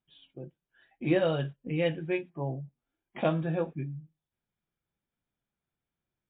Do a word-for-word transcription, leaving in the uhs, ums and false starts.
whispered. He heard he had a big ball come to help him.